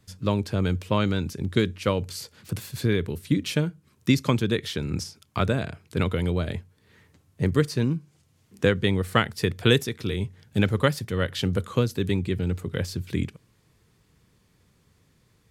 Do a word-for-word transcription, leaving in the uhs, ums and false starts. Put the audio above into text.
long-term employment and good jobs for the foreseeable future. These contradictions are there. They're not going away. In Britain, they're being refracted politically in a progressive direction because they've been given a progressive lead.